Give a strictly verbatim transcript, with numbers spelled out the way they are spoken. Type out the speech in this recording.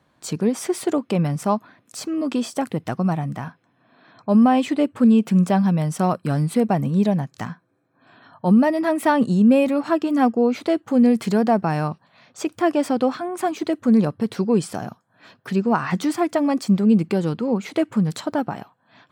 규칙을 스스로 깨면서 침묵이 시작됐다고 말한다. 엄마의 휴대폰이 등장하면서 연쇄 반응이 일어났다. 엄마는 항상 이메일을 확인하고 휴대폰을 들여다봐요. 식탁에서도 항상 휴대폰을 옆에 두고 있어요. 그리고 아주 살짝만 진동이 느껴져도 휴대폰을 쳐다봐요.